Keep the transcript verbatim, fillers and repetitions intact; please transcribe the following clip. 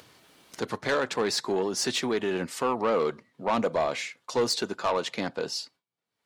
The preparatory school is situated in Fir Road, Rondebosch, close to the college campus.